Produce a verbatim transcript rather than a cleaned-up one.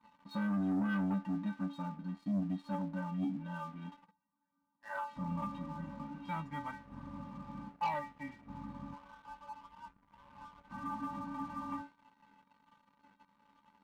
Someone you went went to a different side, but they seem to be settled down eating now, dude. Yeah. So I'm not too worried about it. Sounds good, buddy. Alright, peace.